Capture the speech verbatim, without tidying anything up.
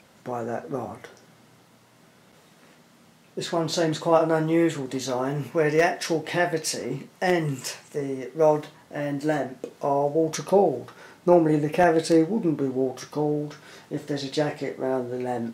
by that rod. This one seems quite an unusual design, where the actual cavity and the rod and lamp are water cooled. Normally the cavity wouldn't be water cooled if there's a jacket round the lamp